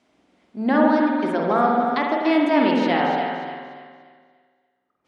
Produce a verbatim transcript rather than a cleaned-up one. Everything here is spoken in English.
No one is alone at the Pandemic Show.